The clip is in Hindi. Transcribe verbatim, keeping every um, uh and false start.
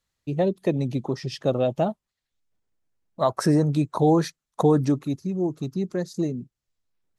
की हेल्प करने की कोशिश कर रहा था। ऑक्सीजन की खोज खोज जो की थी वो की थी प्रेस्ली ने।